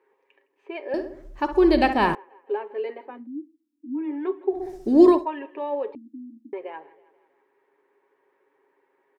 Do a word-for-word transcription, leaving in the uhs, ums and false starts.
C E hakkunde Dakar place de l'Indépendance woni nokku wuro hollitowo Sénégal